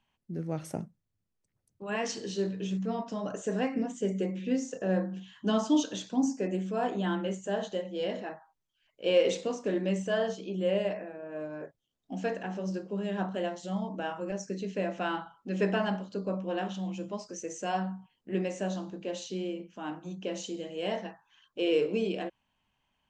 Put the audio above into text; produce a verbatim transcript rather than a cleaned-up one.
de voir ça. Ouais, je, je, je peux entendre. C'est vrai que moi, c'était plus... euh, dans le sens, je, je pense que des fois, il y a un message derrière. Et je pense que le message, il est... euh, en fait, à force de courir après l'argent, bah, regarde ce que tu fais. Enfin, ne fais pas n'importe quoi pour l'argent. Je pense que c'est ça, le message un peu caché, enfin, mi-caché derrière. Et oui,